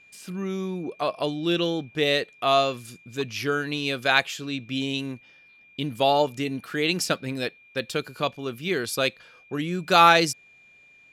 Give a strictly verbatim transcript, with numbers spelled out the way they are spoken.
through a, a little bit of the journey of actually being involved in creating something that, that took a couple of years? Like, were you guys